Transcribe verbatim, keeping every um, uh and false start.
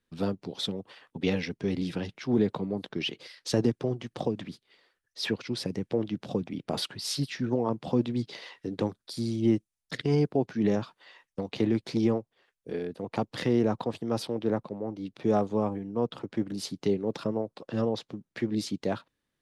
vingt pour cent, ou bien je peux livrer toutes les commandes que j'ai. Ça dépend du produit. Surtout, ça dépend du produit. Parce que si tu vends un produit donc, qui est très populaire, donc, et le client, euh, donc après la confirmation de la commande, il peut avoir une autre publicité, une autre annon- annonce pu- publicitaire.